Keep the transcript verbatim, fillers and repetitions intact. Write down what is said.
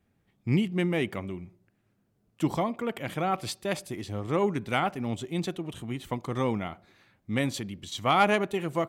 niet meer mee kan doen. Toegankelijk en gratis testen is een rode draad in onze inzet op het gebied van corona. Mensen die bezwaar hebben tegen vaccinatie